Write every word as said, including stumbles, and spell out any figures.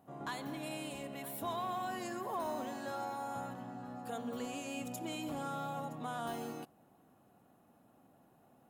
I kneel before you, oh Lord, come lift me up, my